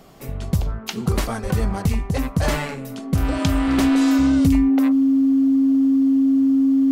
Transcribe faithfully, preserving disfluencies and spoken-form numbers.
You can find it in my D N A.